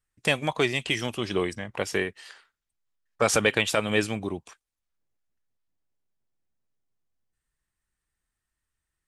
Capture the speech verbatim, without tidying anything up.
Tem alguma coisinha que junta os dois, né? Pra ser, para saber que a gente tá no mesmo grupo.